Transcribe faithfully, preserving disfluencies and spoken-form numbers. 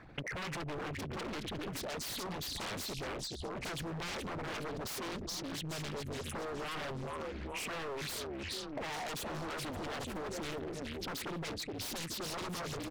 encourage everyone to do it as soon as possible, because we might not be able to see as many of the full live shows uh, as we would if we had four theaters. So it's going to make sense in one of